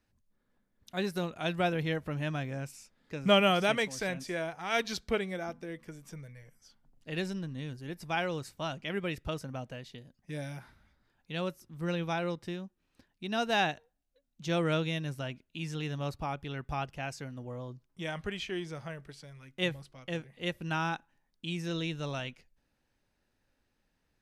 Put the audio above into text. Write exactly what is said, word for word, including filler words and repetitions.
I just don't. I'd rather hear it from him, I guess. No, no, that makes sense. sense. Yeah, I'm just putting it out there because it's in the news. It is in the news. It's viral as fuck. Everybody's posting about that shit. Yeah. You know what's really viral too? You know that Joe Rogan is like easily the most popular podcaster in the world. Yeah, I'm pretty sure he's one hundred percent like if, the most popular. If if not easily the like